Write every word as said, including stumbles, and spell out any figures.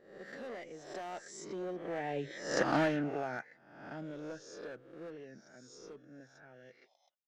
The colour is dark steel grey to iron black, and the lustre brilliant and submetallic.